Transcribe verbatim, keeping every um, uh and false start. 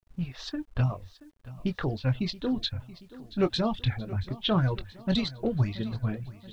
He is so dull. He calls her his daughter, looks after her like a child, and is always in the way.